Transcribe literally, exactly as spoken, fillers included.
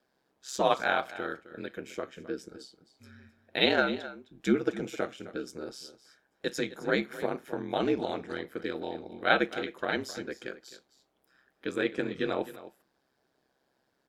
sought after in the construction business. And due to the construction business, it's a great front for money laundering for the Alone Eradicate crime syndicates, because they can, you know,